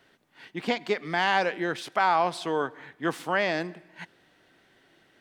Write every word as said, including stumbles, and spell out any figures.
You can't get mad at your spouse or your friend